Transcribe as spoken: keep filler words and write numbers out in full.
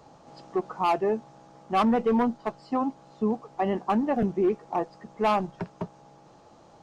Blockade nahm der Demonstrationszug einen anderen Weg als geplant.